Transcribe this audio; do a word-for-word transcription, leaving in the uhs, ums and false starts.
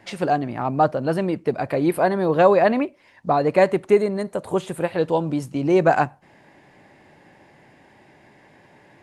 في الانمي عامه لازم تبقى كيف انمي وغاوي انمي، بعد كده تبتدي ان انت تخش في رحله ون بيس دي. ليه بقى؟